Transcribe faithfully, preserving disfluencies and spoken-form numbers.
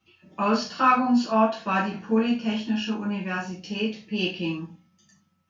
Austragungsort war die Polytechnische Universität Peking.